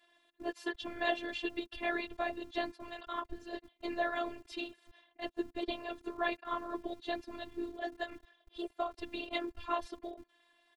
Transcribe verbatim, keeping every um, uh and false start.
that such a measure should be carried by the gentlemen opposite in their own teeth, at the bidding of the right honorable gentleman who led them, he thought to be impossible.